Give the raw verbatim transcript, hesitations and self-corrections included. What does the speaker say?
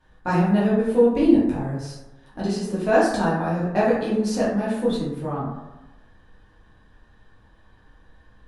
I have never before been at Paris, and it is the first time I have ever even set my foot in France.